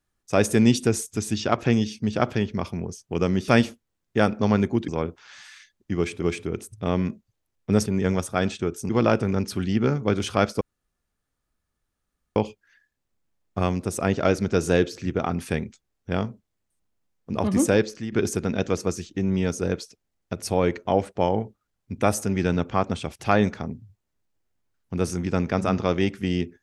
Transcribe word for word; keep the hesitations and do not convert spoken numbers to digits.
Das heißt ja nicht, dass, dass ich abhängig, mich abhängig machen muss oder mich eigentlich ja, nochmal eine gute soll überstürzt. Ähm, und das in irgendwas reinstürzen. Überleitung dann zu Liebe, weil du schreibst doch, doch ähm, dass eigentlich alles mit der Selbstliebe anfängt. Ja? Und auch mhm. die Selbstliebe ist ja dann etwas, was ich in mir selbst erzeuge, aufbaue und das dann wieder in der Partnerschaft teilen kann. Und das ist wieder ein ganz anderer Weg, wie